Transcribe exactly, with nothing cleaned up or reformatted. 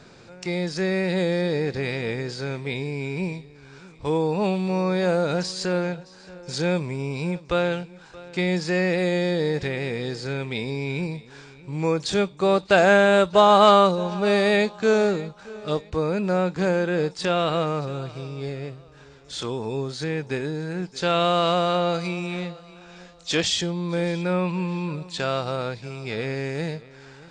के ज़ेरे ज़मीं हो मुयस्सर ज़मीं पर के ज़ेरे ज़मीं मुझको तैबा में एक अपना घर चाहिए, सोज़ दिल चाहिए, चश्म नम चाहिए।